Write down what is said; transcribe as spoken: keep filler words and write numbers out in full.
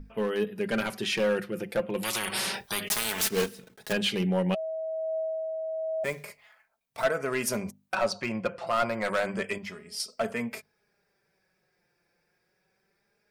or they're going to have to share it with a couple of other big teams with potentially more money. I think part of the reason has been the planning around the injuries. I think